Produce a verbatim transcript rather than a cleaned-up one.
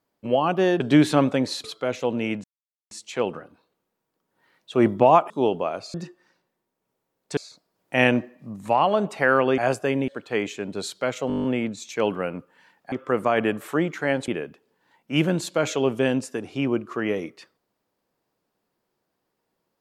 wanted to do something special needs children. So he bought a school bus to, and voluntarily, as they need transportation to special needs children, he provided free transport, even special events that he would create.